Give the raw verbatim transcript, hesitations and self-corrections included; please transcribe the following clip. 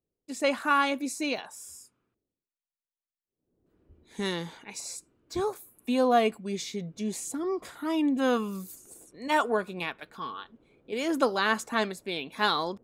Just say hi if you see us. Huh, I still feel like we should do some kind of networking at the con. It is the last time it's being held.